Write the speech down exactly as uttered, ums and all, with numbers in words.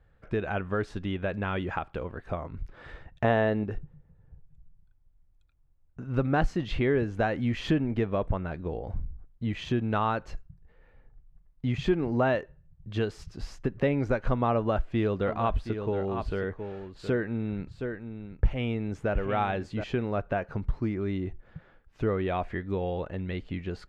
adversity that now you have to overcome. And the message here is that you shouldn't give up on that goal. You should not, you shouldn't let just st- things that come out of left field or, left obstacles, field or obstacles or certain certain pains that pains arise, that you shouldn't let that completely throw you off your goal and make you just